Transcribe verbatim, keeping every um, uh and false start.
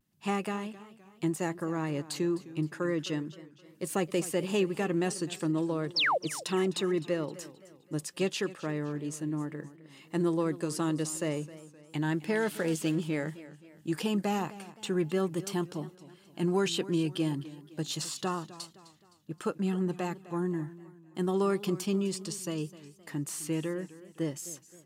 Haggai and Zechariah, too, encourage him. It's like they said, hey, we got a message from the Lord. It's time to rebuild. Let's get your priorities in order. And the Lord goes on to say, and I'm paraphrasing here, you came back to rebuild the temple and worship me again, but you stopped. You put me on the back burner. And the Lord continues to say, consider this.